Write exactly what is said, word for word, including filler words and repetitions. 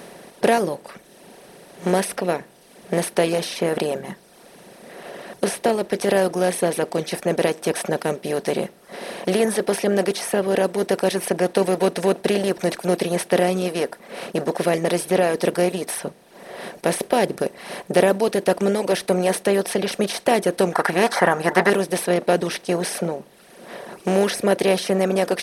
Пролог. Москва. Настоящее время. Устало потираю глаза, закончив набирать текст на компьютере. Линзы после многочасовой работы, кажется, готовы вот-вот прилипнуть к внутренней стороне век и буквально раздирают роговицу. Поспать бы. До работы так много, что мне остается лишь мечтать о том, как вечером я доберусь до своей подушки и усну. Муж, смотрящий на меня как